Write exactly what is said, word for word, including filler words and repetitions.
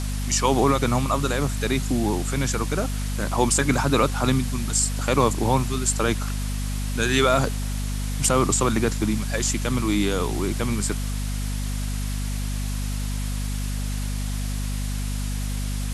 مش هو بقول لك ان هو من افضل لعيبه في التاريخ وفينشر وكده، هو مسجل لحد دلوقتي حوالي مية جون بس، تخيلوا وهو المفروض سترايكر. ده دي بقى بسبب الاصابه اللي جات له دي، ما لحقش يكمل وي... ويكمل مسيرته.